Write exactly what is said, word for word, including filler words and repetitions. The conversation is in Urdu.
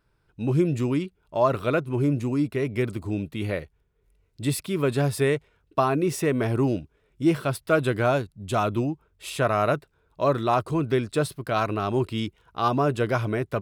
مہم جوئی اور غلط مہم جوئی کے گرد گھومتی ہے جس کی وجہ سے پانی سے محروم یہ خستہ جگہ جادو، شرارت اور لاکھوں دلچسپ کارناموں کی اعمیٰ جگہ میں تبدیل